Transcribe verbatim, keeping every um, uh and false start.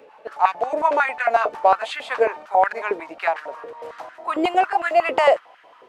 അപൂർവമായിട്ടാണ് വധശിക്ഷകൾ കോടതികൾ വിധിക്കാറുള്ളത്. കുഞ്ഞുങ്ങൾക്ക് മുന്നിലിട്ട്